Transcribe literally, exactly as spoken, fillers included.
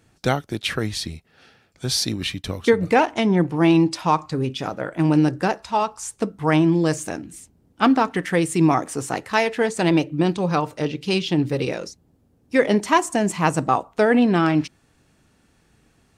Doctor Tracy, let's see what she talks your about. Your gut and your brain talk to each other, and when the gut talks, the brain listens. I'm Doctor Tracy Marks, a psychiatrist, and I make mental health education videos. Your intestines has about thirty-nine